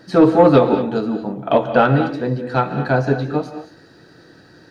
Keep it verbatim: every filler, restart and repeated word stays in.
zur Vorsorgeuntersuchung, auch dann nicht, wenn die Krankenkasse die Kosten